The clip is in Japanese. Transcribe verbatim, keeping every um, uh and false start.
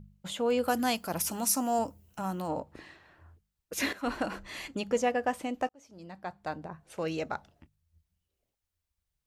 お醤油がないからそもそも、あの、肉じゃがが選択肢になかったんだ。そういえば。